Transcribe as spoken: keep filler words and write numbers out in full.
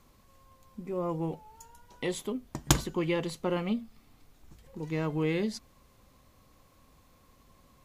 yo hago esto. Este collar es para mí. Lo que hago es